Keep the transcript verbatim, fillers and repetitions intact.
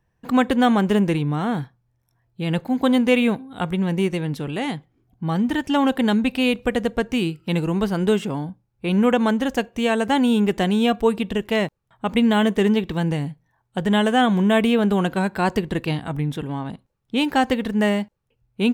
எனக்கு மட்டும்தான் மந்திரம் தெரியுமா? எனக்கும் கொஞ்சம் தெரியும் அப்படின்னு வந்தியத்தேவன் சொல்ல, மந்திரத்தில் உனக்கு நம்பிக்கை ஏற்பட்டதை பற்றி எனக்கு ரொம்ப சந்தோஷம். என்னோட மந்திர சக்தியால் தான் நீ இங்கே தனியாக போய்கிட்டு இருக்க அப்படின்னு நானும் தெரிஞ்சுக்கிட்டு வந்தேன். அதனால தான் நான் முன்னாடியே வந்து உனக்காக காத்துக்கிட்டு இருக்கேன் அப்படின்னு சொல்லுவான் அவன். ஏன் காத்துக்கிட்டு இருந்த? என்